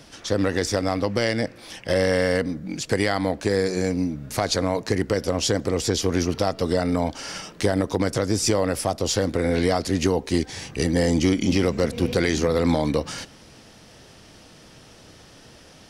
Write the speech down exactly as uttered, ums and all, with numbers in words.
Sembra che stia andando bene, eh, speriamo che, eh, facciano, che ripetano sempre lo stesso risultato che hanno, che hanno come tradizione fatto sempre negli altri giochi in, in, in giro per tutte le isole del mondo.